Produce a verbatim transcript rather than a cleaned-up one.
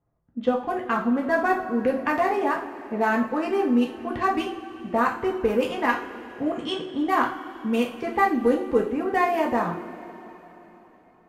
ᱡᱚᱠᱷᱚᱱ ᱟᱦᱚᱢᱮᱫᱟᱵᱟᱫ ᱩᱰᱟᱹᱱ ᱟᱰᱟ ᱨᱮᱭᱟᱜ ᱨᱟᱱᱣᱮ ᱨᱮ ᱢᱤᱫ ᱯᱷᱩᱴ ᱦᱟᱹᱵᱤᱡ ᱫᱟᱜ ᱛᱮ ᱯᱮᱨᱮᱡ ᱮᱱᱟ ᱩᱱ ᱤᱧ ᱤᱧᱟᱹᱜ ᱢᱮᱫ ᱪᱮᱛᱟᱱ ᱵᱟᱹᱧ ᱯᱟᱹᱛᱭᱟᱹᱣ ᱫᱟᱲᱮᱭᱟᱫᱟ ᱾